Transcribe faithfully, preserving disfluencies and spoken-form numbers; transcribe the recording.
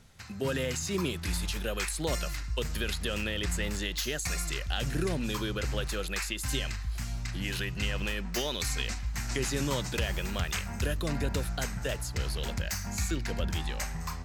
Более семи тысяч игровых слотов, подтвержденная лицензия честности, огромный выбор платежных систем, ежедневные бонусы. Казино Dragon Money. Дракон готов отдать свое золото. Ссылка под видео.